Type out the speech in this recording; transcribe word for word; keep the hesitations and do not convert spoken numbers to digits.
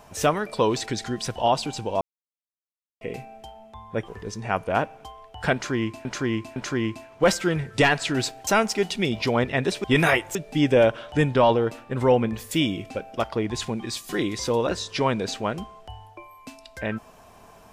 Some are closed because groups have all sorts of options. Okay, like it doesn't have that. Country, country, country, Western dancers. Sounds good to me. Join, and this would unite. Would be the Lynn Dollar enrollment fee, but luckily this one is free. So let's join this one. And